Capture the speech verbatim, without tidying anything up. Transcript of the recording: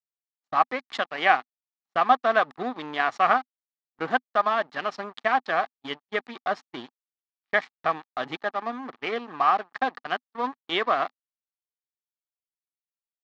सापेक्षतया समतलभूविन्यासः बृहत्तमा जनसंख्या च यद्यपि अस्ति, षष्ठम् अधिकतमं रेल् मार्गघनत्वम् एव